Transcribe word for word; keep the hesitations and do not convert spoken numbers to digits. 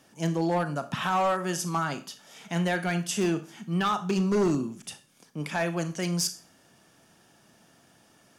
in the Lord and the power of his might. And they're going to not be moved, okay, when things